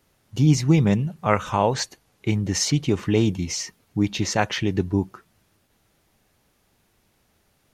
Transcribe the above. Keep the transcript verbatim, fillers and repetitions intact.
These women are housed in the City of Ladies, which is actually the book.